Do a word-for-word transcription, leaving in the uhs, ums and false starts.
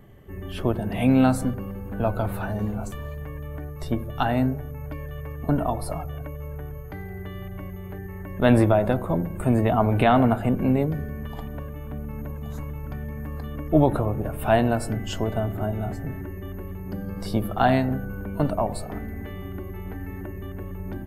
Schultern hängen lassen, locker fallen lassen. Tief ein- und ausatmen. Wenn Sie weiterkommen, können Sie die Arme gerne nach hinten nehmen. Oberkörper wieder fallen lassen, Schultern fallen lassen. Tief ein- und ausatmen.